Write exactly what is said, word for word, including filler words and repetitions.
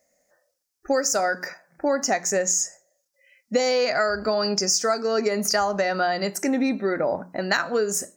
Poor Sark. Poor Texas. They are going to struggle against Alabama, and it's going to be brutal. And that was